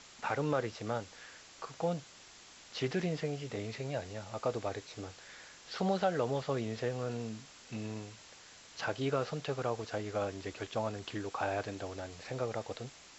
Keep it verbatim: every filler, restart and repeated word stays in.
바른 말이지만 그건 지들 인생이지 내 인생이 아니야. 아까도 말했지만 스무 살 넘어서 인생은 음, 자기가 선택을 하고 자기가 이제 결정하는 길로 가야 된다고 난 생각을 하거든.